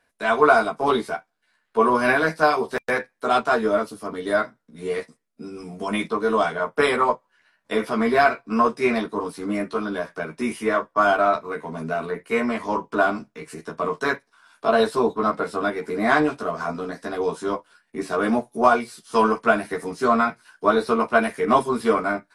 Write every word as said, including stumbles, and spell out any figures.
te hago la, la póliza. Por lo general está, usted trata de ayudar a su familiar y es bonito que lo haga, pero el familiar no tiene el conocimiento ni la experticia para recomendarle qué mejor plan existe para usted. Para eso busca una persona que tiene años trabajando en este negocio y sabemos cuáles son los planes que funcionan, cuáles son los planes que no funcionan,